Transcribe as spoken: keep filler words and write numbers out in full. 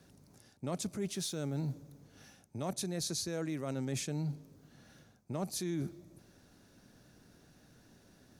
Not to preach a sermon, not to necessarily run a mission, not to